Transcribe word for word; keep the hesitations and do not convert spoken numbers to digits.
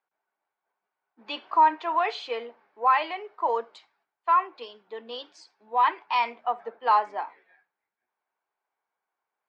The controversial Vaillancourt fountain dominates one end of the plaza.